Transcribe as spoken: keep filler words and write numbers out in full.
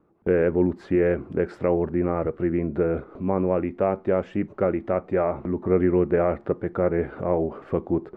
evoluție extraordinară privind manualitatea și calitatea lucrărilor de artă pe care au făcut.